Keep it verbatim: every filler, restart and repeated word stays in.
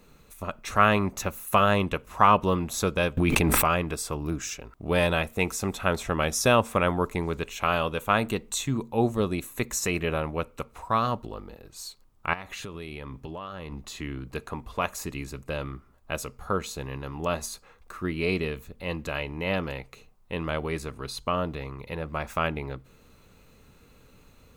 f- trying to find a problem so that we can find a solution. When I think sometimes for myself, when I'm working with a child, if I get too overly fixated on what the problem is, I actually am blind to the complexities of them as a person and am less creative and dynamic in my ways of responding and of my finding a